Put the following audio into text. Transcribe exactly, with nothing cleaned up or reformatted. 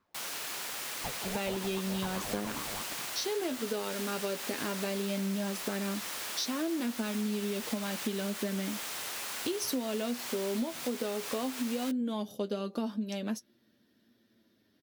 اولیه نیاز دارم. چه مقدار مواد اولیه نیاز دارم؟ چند نفر نیروی کمکی لازمه؟ این سوالات رو ما خودآگاه یا ناخودآگاه میایم از